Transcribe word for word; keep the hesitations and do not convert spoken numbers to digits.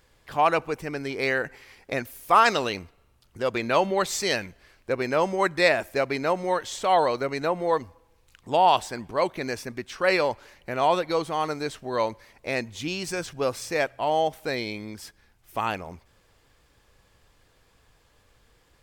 caught up with him in the air. And finally, there'll be no more sin. There'll be no more death. There'll be no more sorrow. There'll be no more loss and brokenness and betrayal and all that goes on in this world. And Jesus will set all things final.